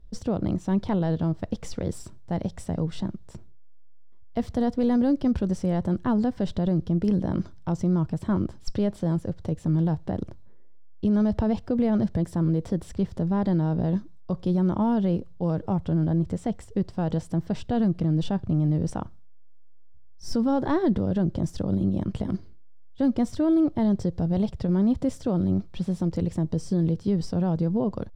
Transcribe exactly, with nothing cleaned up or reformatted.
strålning, så han kallade dem för X-rays, där X är okänt. Efter att Wilhelm Röntgen producerat den allra första röntgenbilden av sin makas hand spred sig hans upptäckt som en löpeld. Inom ett par veckor blev han uppmärksammad i tidskrifter världen över, och i januari år arton nittiosex utfördes den första röntgenundersökningen i U S A. Så vad är då röntgenstrålning egentligen? Röntgenstrålning är en typ av elektromagnetisk strålning, precis som till exempel synligt ljus och radiovågor,